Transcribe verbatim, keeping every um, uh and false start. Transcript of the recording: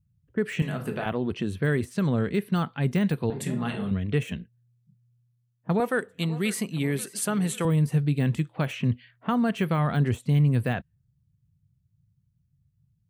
description of the battle which is very similar, if not identical, to my own rendition. However, in recent years, some historians have begun to question how much of our understanding of that